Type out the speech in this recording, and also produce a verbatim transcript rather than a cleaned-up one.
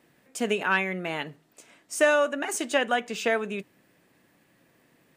to the Iron Man. So the message I'd like to share with you